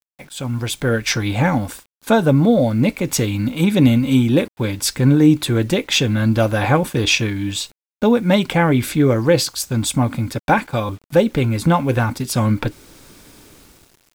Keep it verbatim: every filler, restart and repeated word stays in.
on respiratory health. Furthermore, nicotine, even in e-liquids, can lead to addiction and other health issues. Though it may carry fewer risks than smoking tobacco, vaping is not without its own potential.